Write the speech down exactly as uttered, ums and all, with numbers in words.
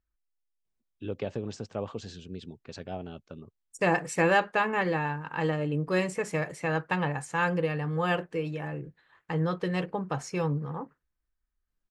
lo que hace con estos trabajos es eso mismo, que se acaban adaptando. Se, se adaptan a la, a la delincuencia, se, se adaptan a la sangre, a la muerte y al, al no tener compasión, ¿no?